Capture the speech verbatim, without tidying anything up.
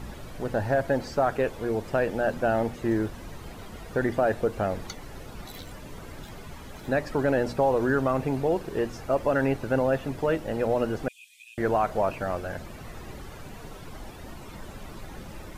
with a half inch socket, we will tighten that down to thirty-five foot-pounds. Next, we're going to install the rear mounting bolt. It's up underneath the ventilation plate, and you'll want to just make sure your lock washer on there.